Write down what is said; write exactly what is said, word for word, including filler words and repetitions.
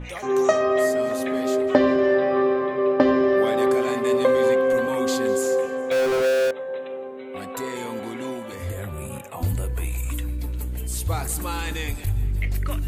So special. What you call and then your music promotions. Mateo Ngulube. Harry on the beat. Sparks Mining.